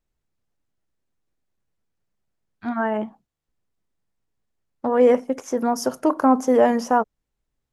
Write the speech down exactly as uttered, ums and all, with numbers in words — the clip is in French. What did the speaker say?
Ouais. Oui, effectivement, surtout quand il y a une charge.